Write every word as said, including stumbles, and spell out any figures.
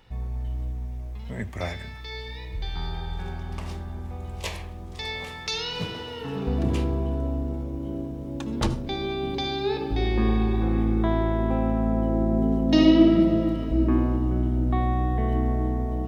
Ну и правильно.